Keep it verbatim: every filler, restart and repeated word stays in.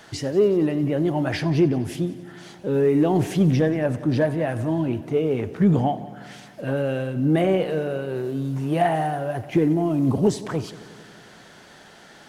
Vous savez, l'année dernière, on m'a changé d'amphi. Euh, l'amphi que j'avais que j'avais avant était plus grand, euh, mais euh, il y a actuellement une grosse pression.